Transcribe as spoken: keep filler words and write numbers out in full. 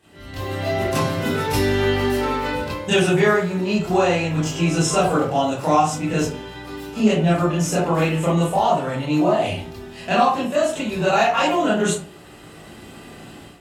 There's a very unique way in which Jesus suffered upon the cross because he had never been separated from the Father in any way. And I'll confess to you that I, I don't understand.